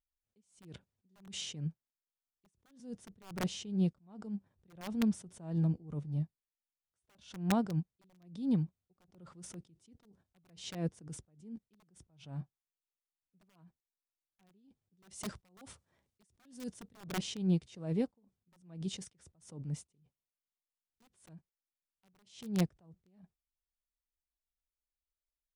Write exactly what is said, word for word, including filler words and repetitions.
Эсир для мужчин. Используется при обращении к магам при равном социальном уровне. К старшим магам или магиням, у которых высокий титул, обращаются господин или госпожа. два. Ари для всех полов используется при обращении к человеку без магических способностей. Пицца. Обращение к толпе.